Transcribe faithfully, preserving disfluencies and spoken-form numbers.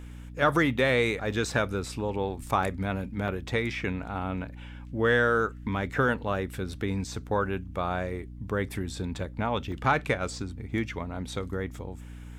Every day, I just have this little five-minute meditation on where my current life is being supported by breakthroughs in technology. Podcasts is a huge one. I'm so grateful.